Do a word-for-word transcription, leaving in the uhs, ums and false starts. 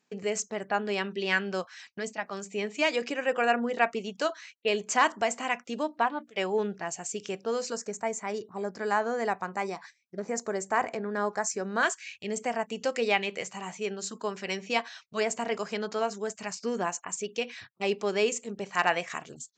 despertando y ampliando nuestra conciencia. Yo quiero recordar muy rapidito que el chat va a estar activo para preguntas, así que todos los que estáis ahí al otro lado de la pantalla, gracias por estar en una ocasión más. En este ratito que Janet estará haciendo su conferencia, voy a estar recogiendo todas vuestras dudas, así que ahí podéis empezar a dejarlas.